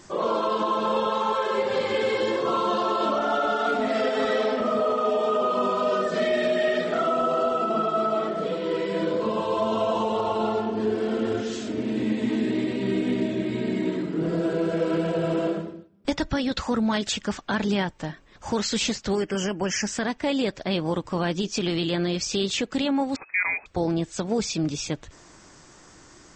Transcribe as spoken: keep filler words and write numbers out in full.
Это поет хор мальчиков «Орлята». Хор существует уже больше сорока лет, а его руководителю Велену Евсеевичу Кремову исполнится восемьдесят.